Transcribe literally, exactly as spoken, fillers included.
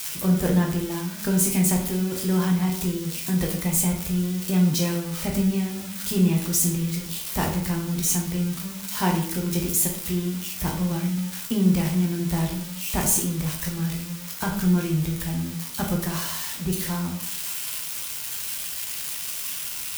Untuk Nabila, kongsikan satu luahan hati untuk kekasih hati yang jauh. Katanya, kini aku sendiri, tak ada kamu di sampingku. Hariku menjadi sepi, tak berwarna. Indahnya mentari, tak seindah kemarin. Aku merindukanmu. Apakah di kau?